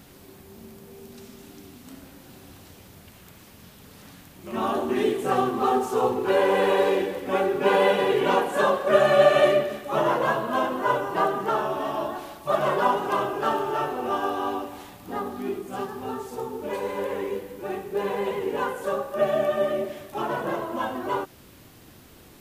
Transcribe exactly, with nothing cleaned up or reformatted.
God leads among so many, and many not so brave. Fa la la la la la la, fa la la la la la la. God leads among so many, and many not so brave. Fa la la la la.